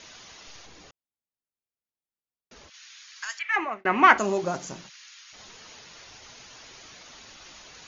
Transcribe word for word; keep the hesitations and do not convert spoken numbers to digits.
А тебя можно матом ругаться.